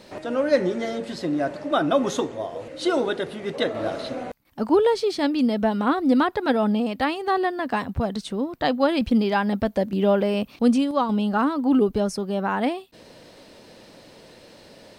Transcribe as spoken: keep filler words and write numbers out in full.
ကျွန်တော်ရဲ့ငြိမ်းချမ်းရေးဖြစ်စဉ်တွေကတခုမှနောက်မဆုတ်သွားအောင်ရှေ့ကိုပဲတဖြည်းဖြည်းတက်နေတာရှိအခုလက်ရှိရှမ်းပြည်နယ်ဘက်မှာမြန်မာတပ်မတော်နဲ့တိုင်းရင်းသားလက်နက်ကိုင်အဖွဲ့တချို့တိုက်ပွဲတွေဖြစ်နေတာနဲ့ပတ်သက်ပြီးတော့လဲဝန်ကြီးဦးအောင်မင်းကအခုလိုပြောဆိုခဲ့ပါတယ်